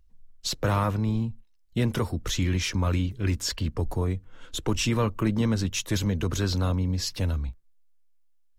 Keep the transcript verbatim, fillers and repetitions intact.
Správný, jen trochu příliš malý lidský pokoj spočíval klidně mezi čtyřmi dobře známými stěnami.